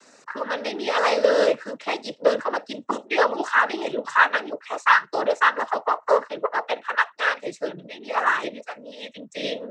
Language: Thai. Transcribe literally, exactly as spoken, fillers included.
เพราะมันไม่มีอะไรเลยคือแค่หยิบเดินเข้ามากินปุ๊บเดียวลูกค้าไม่เห็นลูกค้านั่งอยู่แค่สามตัวด้วยซ้ำแล้วเขาก็โพสต์ให้บอกว่าเป็นพนักงานเฉยๆไม่มีอะไรในตอนนี้จริงๆ